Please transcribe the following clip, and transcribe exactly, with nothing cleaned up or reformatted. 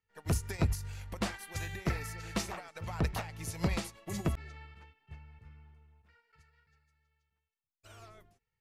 Stinks, but that's what it is. Surrounded by the khakis and mints.